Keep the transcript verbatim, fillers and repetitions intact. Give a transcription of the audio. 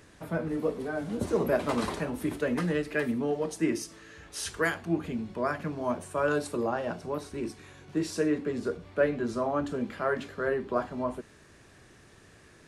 How many we've got to go? There's still about another ten or fifteen in there. It's gave me more. What's this? Scrapbooking, black and white photos for layouts. What's this? This set has been, been designed to encourage creative black and white.